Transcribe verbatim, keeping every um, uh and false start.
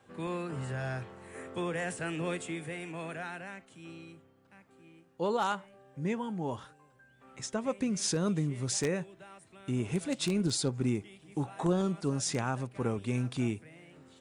Coisa, por essa noite vem morar aqui, aqui. Olá, meu amor. Estava pensando em você e refletindo sobre o quanto ansiava por alguém que